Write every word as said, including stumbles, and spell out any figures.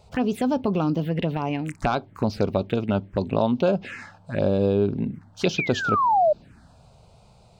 Prawicowe poglądy wygrywają. Tak, konserwatywne poglądy. Cieszy też